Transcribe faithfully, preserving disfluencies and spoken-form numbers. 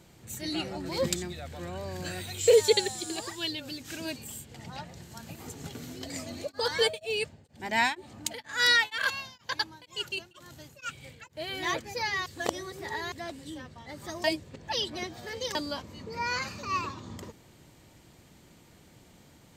Sali ubo. Sila po level cruise. Madam? Ay! Ay! Allah.